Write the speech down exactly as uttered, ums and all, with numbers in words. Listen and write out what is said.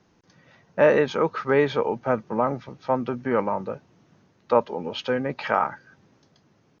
Er is ook gewezen op het belang van de buurlanden; dat ondersteun ik graag.